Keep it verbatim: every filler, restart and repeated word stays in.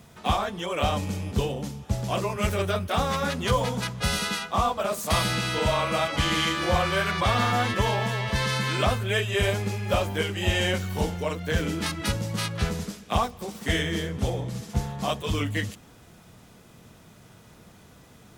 añorando a lo nuestro de antaño, abrazando al amigo, al hermano, las leyendas del viejo cuartel. Acogemos a todo el que